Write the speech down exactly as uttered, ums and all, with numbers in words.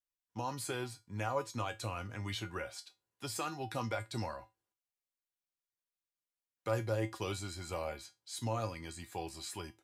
Mom says, now it's nighttime and we should rest. The sun will come back tomorrow. Bei Bei closes his eyes, smiling as he falls asleep.